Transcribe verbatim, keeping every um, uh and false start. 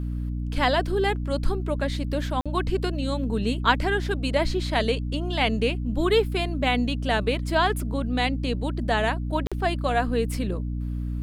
খেলাধুলার প্রথম প্রকাশিত সংগঠিত নিয়মগুলি আঠারোশো বিরাশি সালে ইংল্যান্ডে বুরি ফেন ব্যান্ডি ক্লাবের চার্লস গুডম্যান টেবুট দ্বারা কোডিফাই করা হয়েছিল।